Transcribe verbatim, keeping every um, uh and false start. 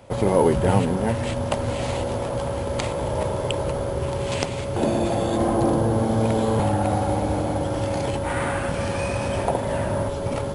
It's all the way down in there.